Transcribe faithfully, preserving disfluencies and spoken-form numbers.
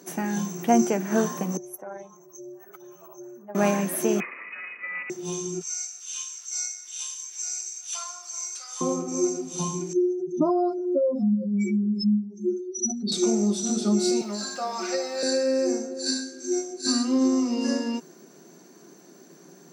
So, plenty of hope in the story, the way I see it.